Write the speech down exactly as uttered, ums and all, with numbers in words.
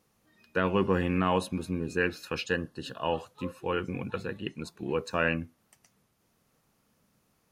Darüber hinaus müssen wir selbstverständlich auch die Folgen und das Ergebnis beurteilen.